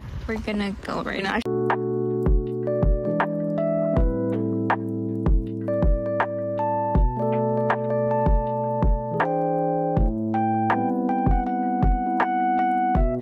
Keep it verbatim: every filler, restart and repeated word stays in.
We're gonna go right now.